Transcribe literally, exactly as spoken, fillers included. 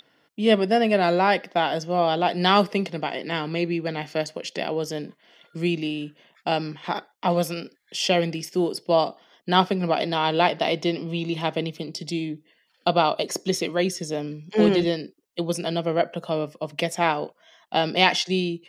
Yeah, but then again, I like that as well. I like now thinking about it now. Maybe when I first watched it, I wasn't really um ha- I wasn't sharing these thoughts, but now thinking about it now, I like that it didn't really have anything to do about explicit racism, or Mm. didn't it wasn't another replica of, of Get Out. Um, it actually